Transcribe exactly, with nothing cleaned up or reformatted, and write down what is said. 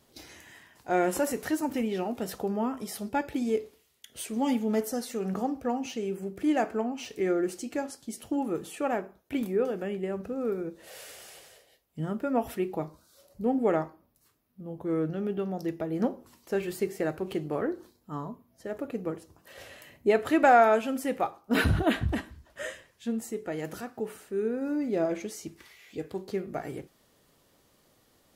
Euh, ça, c'est très intelligent parce qu'au moins, ils ne sont pas pliés. Souvent, ils vous mettent ça sur une grande planche et ils vous plient la planche. Et euh, le sticker qui se trouve sur la pliure, eh ben, il est un peu, euh, il est un peu morflé, quoi. Donc, voilà. Donc, euh, ne me demandez pas les noms. Ça, je sais que c'est la Pokéball. Hein, c'est la Pokéball, ça. Et après, bah, je ne sais pas. Je ne sais pas. Il y a Dracofeu, il y a, je sais plus, il y a Poké... Bah, il y a...